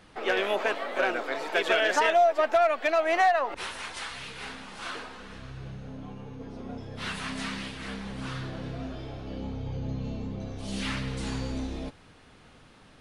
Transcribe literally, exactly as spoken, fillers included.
Y a mi mujer. Bueno, felicitaciones. ¡Saludos para todos los que no vinieron!